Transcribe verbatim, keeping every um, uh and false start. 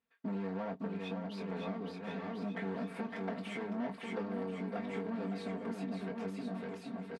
Mais euh, voilà, pour les films, c'est pas grave, c'est pas grave. Donc, euh, en fait, actuellement, actuellement, actuellement, la mission est possible, en fait, en fait, en fait.